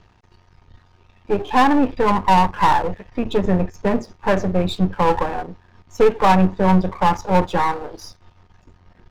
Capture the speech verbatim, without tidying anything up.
The Academy Film Archive features an extensive preservation program, safeguarding films across all genres.